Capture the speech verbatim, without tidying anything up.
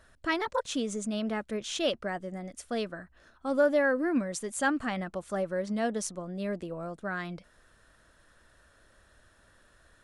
Pineapple cheese is named after its shape rather than its flavor, although there are rumors that some pineapple flavor is noticeable near the oiled rind.